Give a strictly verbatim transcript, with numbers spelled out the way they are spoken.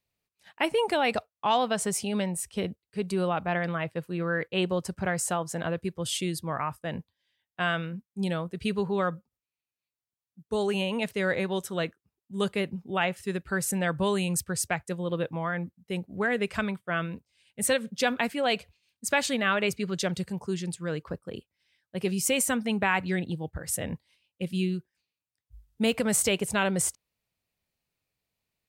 I think like all of us as humans could could do a lot better in life if we were able to put ourselves in other people's shoes more often. Um, you know, the people who are bullying, if they were able to like look at life through the person they're bullying's perspective a little bit more and think, where are they coming from? Instead of jump, I feel like, especially nowadays, people jump to conclusions really quickly. Like if you say something bad, you're an evil person. If you make a mistake, it's not a mistake.